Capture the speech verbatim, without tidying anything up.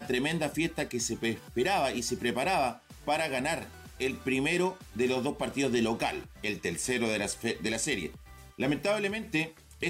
tremenda fiesta que se esperaba y se preparaba para ganar el primero de los dos partidos de local, el tercero de la, de la serie. Lamentablemente,